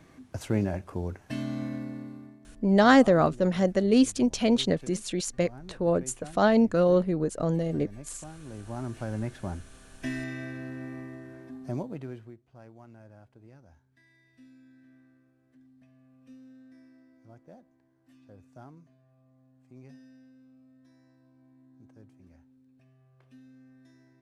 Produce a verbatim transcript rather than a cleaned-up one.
a three-note chord. Neither of them had the least intention of disrespect towards the fine girl who was on their lips. Leave one and play the next one. And what we do is we play one note after the other. Like that. So thumb, finger, and third finger.